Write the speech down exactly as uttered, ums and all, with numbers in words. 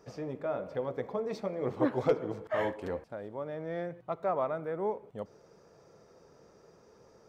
있으니까 제가 봤을 땐 컨디셔닝으로 바꿔가지고 가볼게요. 자, 이번에는 아까 말한 대로 옆